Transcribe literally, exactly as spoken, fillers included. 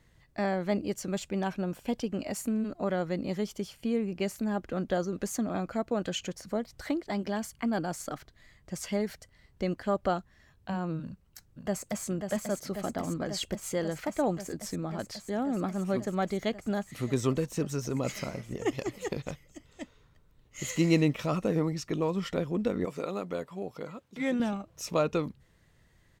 äh, wenn ihr zum Beispiel nach einem fettigen Essen oder wenn ihr richtig viel gegessen habt und da so ein bisschen euren Körper unterstützen wollt, trinkt ein Glas Ananassaft. Das hilft dem Körper, ähm, das Essen das besser Essen, zu verdauen, Essen, weil es spezielle das Verdauungsenzyme das hat. Das ja, wir machen heute das mal direkt eine... Für Gesundheitstipps ist immer Zeit. Ja, ja. Es ging in den Krater übrigens genauso steil runter wie auf den anderen Berg hoch. Ja? Genau. Zweite